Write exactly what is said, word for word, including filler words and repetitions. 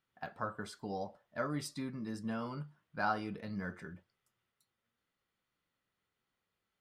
At Parker School, every student is known, valued, and nurtured.